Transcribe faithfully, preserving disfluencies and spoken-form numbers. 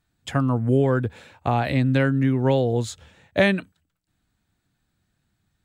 Turner Ward uh, in their new roles. And